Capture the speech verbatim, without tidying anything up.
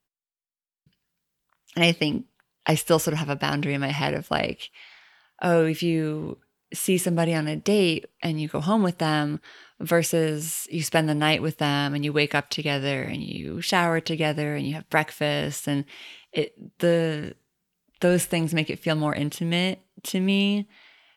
And I think I still sort of have a boundary in my head of like, oh, if you see somebody on a date and you go home with them versus you spend the night with them and you wake up together and you shower together and you have breakfast, and it the those things make it feel more intimate to me.